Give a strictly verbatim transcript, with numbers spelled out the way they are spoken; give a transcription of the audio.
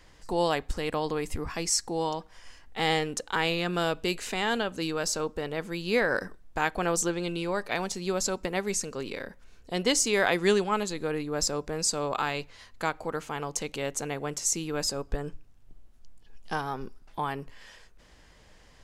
school. I played all the way through high school, and I am a big fan of the U S Open every year. Back when I was living in New York, I went to the U S Open every single year. And this year, I really wanted to go to the U S Open, so I got quarterfinal tickets, and I went to see U S Open um, on